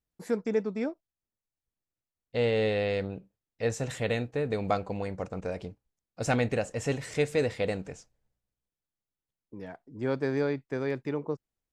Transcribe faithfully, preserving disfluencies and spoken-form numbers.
función tiene tu tío? Eh, es el gerente de un banco muy importante de aquí. O sea, mentiras, es el jefe de gerentes. Ya, yo te doy, te doy al tiro un consejo.